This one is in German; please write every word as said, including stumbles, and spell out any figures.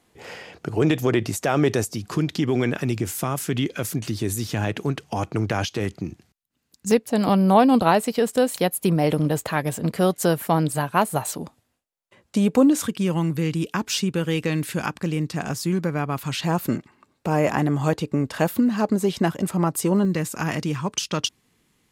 Begründet wurde dies damit, dass die Kundgebungen eine Gefahr für die öffentliche Sicherheit und Ordnung darstellten. siebzehn Uhr neununddreißig ist es, jetzt die Meldung des Tages in Kürze von Sarah Sassou. Die Bundesregierung will die Abschieberegeln für abgelehnte Asylbewerber verschärfen. Bei einem heutigen Treffen haben sich nach Informationen des A R D Hauptstadt